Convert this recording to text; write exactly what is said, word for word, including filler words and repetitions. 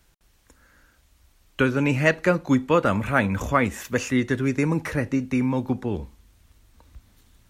Doeddwn i heb gael gwybod am rhain chwaith, felly dydw i ddim yn credu dim o gwbl.